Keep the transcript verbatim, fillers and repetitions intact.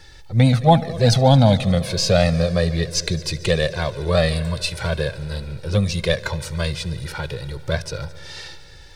I mean, if one, there's one argument for saying that maybe it's good to get it out of the way, and once you've had it, and then as long as you get confirmation that you've had it and you're better,